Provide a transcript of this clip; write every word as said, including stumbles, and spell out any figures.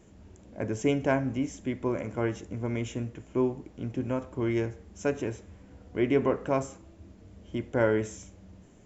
at the same time these people encourage information to flow into North Korea such as radio broadcast he parries